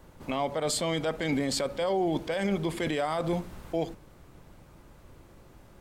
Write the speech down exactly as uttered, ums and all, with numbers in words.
na Operação Independência até o término do feriado por